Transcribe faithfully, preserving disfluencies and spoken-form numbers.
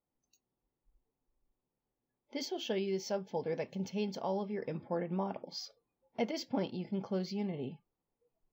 This will show you the subfolder that contains all of your imported models. At this point, you can close Unity.